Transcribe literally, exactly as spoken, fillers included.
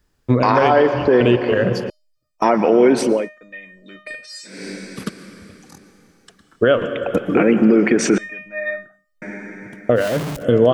I think I've always liked the name Lucas. Really? I think Lucas is a good name. Okay.